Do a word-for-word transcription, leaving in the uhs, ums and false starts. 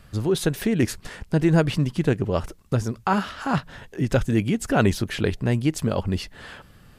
Also, wo ist denn Felix? Na, den habe ich in die Kita gebracht. Da ich so, aha, ich dachte, dir geht's gar nicht so schlecht. Nein, geht's mir auch nicht.